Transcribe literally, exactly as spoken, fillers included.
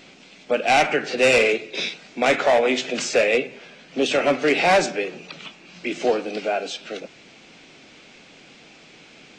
But after today, my colleagues can say Mister Humphrey has been before the Nevada Supreme Court.